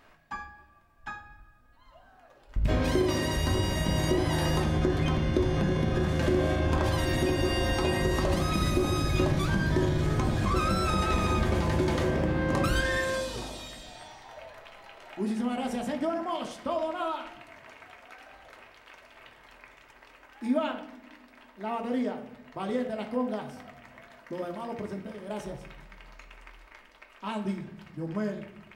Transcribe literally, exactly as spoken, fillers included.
Muchísimas gracias. Thank you very much. Todo nada. Iván, la batería. Valiente, las congas. Los demás los presenté. Gracias. Andy, Yomel.